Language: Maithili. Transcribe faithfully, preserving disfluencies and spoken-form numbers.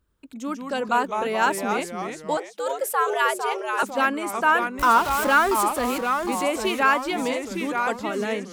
एकजुट करबाक प्रयास में ओ तुर्क साम्राज्य, अफगानिस्तान आ फ्रांस सहित विदेशी राज्य में दूत पठौलनि।